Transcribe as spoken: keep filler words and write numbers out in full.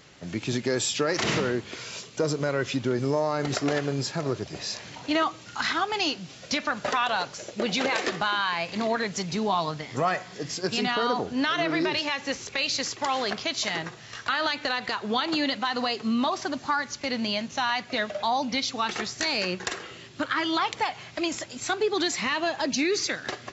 And because it goes straight through, doesn't matter if you're doing limes, lemons, have a look at this. You know, how many different products would you have to buy in order to do all of this? Right, it's, it's you incredible. You know, not really everybody is. has this spacious, sprawling kitchen. I like that I've got one unit. By the way, most of the parts fit in the inside. They're all dishwasher safe. But I like that. I mean, some people just have a, a juicer.